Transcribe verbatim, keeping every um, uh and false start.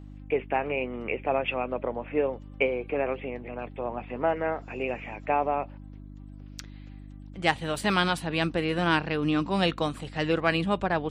que están en estaban xogando a promoción e quedaron sin entrenar toda unha semana, a Liga xa acaba. Ya hace dos semanas habían pedido una reunión con el concejal de urbanismo para buscar